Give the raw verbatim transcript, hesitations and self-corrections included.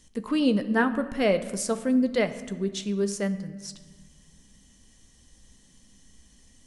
The queen now prepared for suffering the death to which he was sentenced.